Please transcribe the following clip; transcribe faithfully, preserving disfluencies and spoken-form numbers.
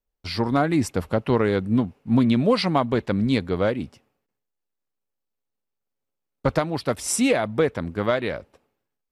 журналистов, которые, ну, мы не можем об этом не говорить. Потому что все об этом говорят.